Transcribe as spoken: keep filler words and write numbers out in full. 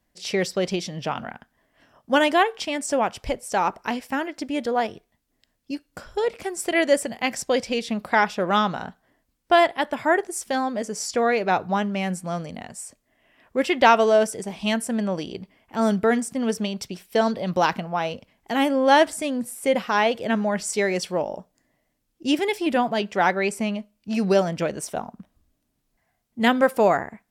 cheersploitation genre. When I got a chance to watch Pit Stop, I found it to be a delight. You could consider this an exploitation crash-orama, but at the heart of this film is a story about one man's loneliness. Richard Davalos is a handsome in the lead. Ellen Bernstein was made to be filmed in black and white, and I loved seeing Sid Haig in a more serious role. Even if you don't like drag racing, you will enjoy this film. Number four,